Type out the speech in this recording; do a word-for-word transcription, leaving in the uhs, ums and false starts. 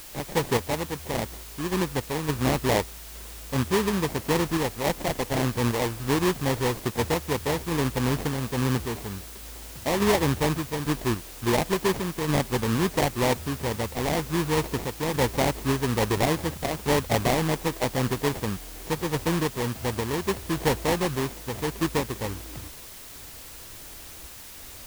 access your coveted chats even if the phone is not locked. Improving the security of WhatsApp accounts involves various measures to protect your personal information and communications. Earlier in twenty twenty-three, the application came up with a new chat log feature that allows users to secure their chats using their device's password or biometric authentication, such as a fingerprint, but the latest feature further boosts the safety protocols.